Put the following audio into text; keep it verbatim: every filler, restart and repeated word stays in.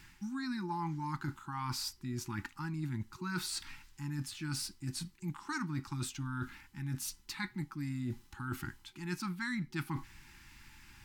really long walk across these like uneven cliffs, and it's just, it's incredibly close to her, and it's technically perfect. And it's a very difficult,